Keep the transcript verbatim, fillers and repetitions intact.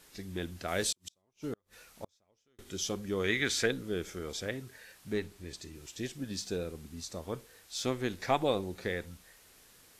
mellem dig som sagsøger og sagsøgte, som jo ikke selv vil føre sagen, men hvis det er Justitsministeriet og ministerhånd, så vil kammeradvokaten